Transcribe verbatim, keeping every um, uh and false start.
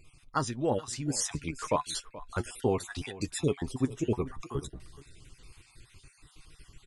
As it was, he was simply cross, and thought that he had determined to withdraw the proposal.